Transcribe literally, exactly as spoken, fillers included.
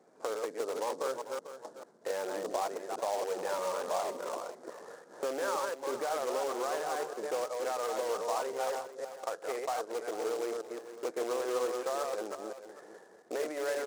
perfect to the bumper, and the body is all the way down on our body mount. So now we've got our lowered ride height, we've got our lowered body height, our tailpipe is looking really, looking really, really sharp, and maybe ready